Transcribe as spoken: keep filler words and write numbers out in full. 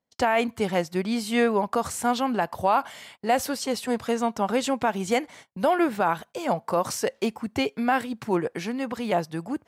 Stein, Thérèse de Lisieux ou encore Saint-Jean-de-la-Croix. L'association est présente en région parisienne, dans le Var et en Corse. Écoutez Marie-Paule Genebrias de Goutte,